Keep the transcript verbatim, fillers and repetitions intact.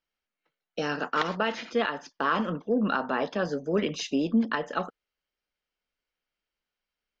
Er arbeitete als Bahn- und Grubenarbeiter sowohl in Schweden als auch